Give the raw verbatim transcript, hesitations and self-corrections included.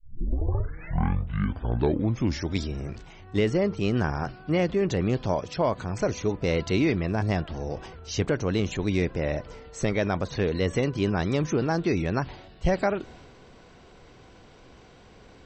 강도 운주 쇼긴 레젠티나 내든 재미토 초 강설 쇼배 제유면 난한도 십자 조린 쇼기예배 생각 넘버 레젠티나 님수 난되유나 태가를